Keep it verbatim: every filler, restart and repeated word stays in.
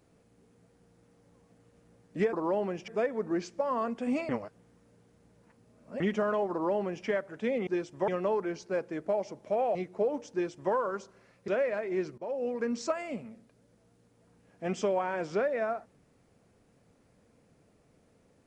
Yet Romans, they would respond to him. When you turn over to Romans chapter ten, this verse, you'll notice that the Apostle Paul, he quotes this verse. Isaiah is bold in saying it. And so Isaiah